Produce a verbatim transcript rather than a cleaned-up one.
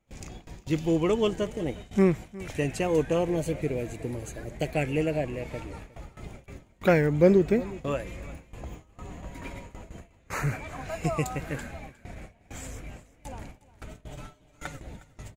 जे बोबडं बोलतात का नाही त्यांच्या ओटावर नसं फिरवायचं ते मासा. आता काढलेलं काढल्या काढल्या काय बंद होते. होय